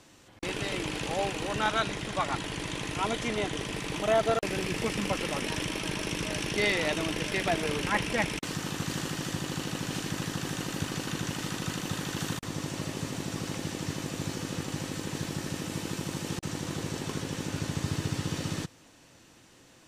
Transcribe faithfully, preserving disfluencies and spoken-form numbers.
ওনারা লিচু বাগান আমি চিনি আমরা পশ্চিম পাশে বাগান কে এর মধ্যে কে পাইবে আচ্ছা